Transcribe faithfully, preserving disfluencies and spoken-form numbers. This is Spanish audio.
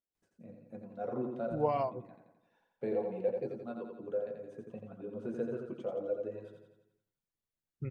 en, en una ruta Wow. americana. Pero mira que es una locura ese tema. Yo no sé si has escuchado hablar de eso.